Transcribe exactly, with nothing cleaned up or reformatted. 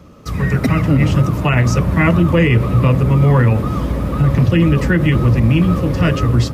For their contribution of the flags that proudly wave above the memorial, uh, completing the tribute with a meaningful touch of respect.